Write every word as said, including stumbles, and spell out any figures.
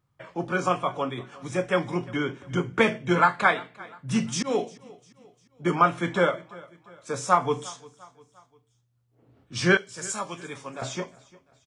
au président Alpha Condé. Vous êtes un groupe de, de bêtes, de racailles, d'idiots, de malfaiteurs. C'est ça votre... C'est ça votre refondation.